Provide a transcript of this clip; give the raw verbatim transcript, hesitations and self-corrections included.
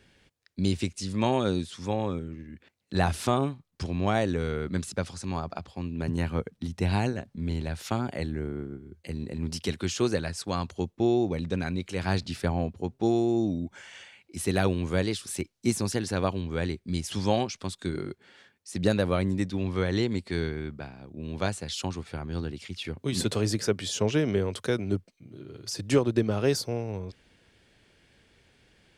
Mais effectivement, heu, souvent, heu, la fin, pour moi, elle, heu, même si c'est pas forcément à à prendre de manière, heu, littérale, mais la fin, elle, heu, elle elle nous dit quelque chose. Elle a soit un propos ou elle donne un éclairage différent au propos ou et c'est là où on veut aller. Je trouve que c'est essentiel de savoir où on veut aller. Mais souvent, je pense que c'est bien d'avoir une idée d'où on veut aller, mais que, bah, où on va, ça change au fur et à mesure de l'écriture. Oui, Mais s'autoriser que ça puisse changer, mais en tout cas, ne, euh, c'est dur de démarrer sans,